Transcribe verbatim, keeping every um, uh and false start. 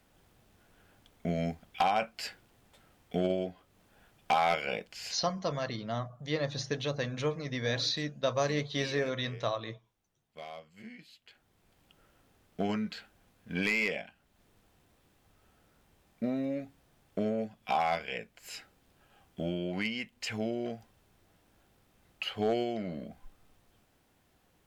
U at u Arez. Santa Marina viene festeggiata in giorni diversi da varie chiese orientali. War wüst und leer. U u Arez. Uitu tou.